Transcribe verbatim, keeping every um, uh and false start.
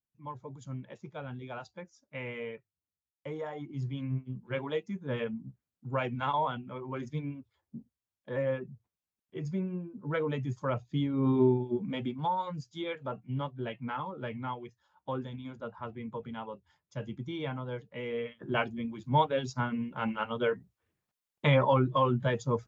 more focused on ethical and legal aspects. Uh, A I is being regulated um, right now, and well, it's been uh, it's been regulated for a few maybe months, years, but not like now. Like now with all the news that has been popping up about ChatGPT and other uh, large language models and and another uh, all all types of